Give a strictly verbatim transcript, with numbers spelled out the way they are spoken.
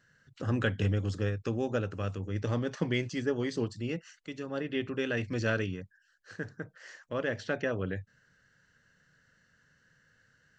तो हम गड्ढे में घुस गए, तो वो गलत बात हो गई। तो हमें तो मेन चीज है वही सोचनी है कि जो हमारी डे टू डे लाइफ में जा रही है। और एक्स्ट्रा क्या बोले।